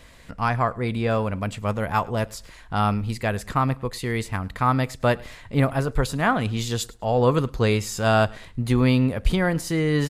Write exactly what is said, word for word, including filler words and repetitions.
iHeartRadio and a bunch of other outlets. Um, he's got his comic book series, Hound Comics, but you know, as a personality, he's just all over the place, uh, doing appearances,